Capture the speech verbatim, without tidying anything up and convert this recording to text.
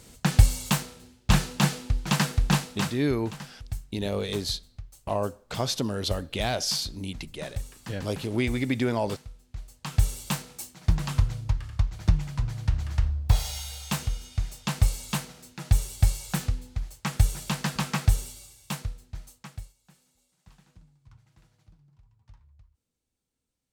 To do, you know, is our customers, our guests need to get it. Yeah. Like we, we could be doing all the